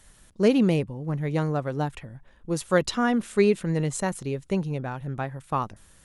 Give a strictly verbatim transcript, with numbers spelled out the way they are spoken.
Lady Mabel, when her young lover left her, was for a time freed from the necessity of thinking about him by her father.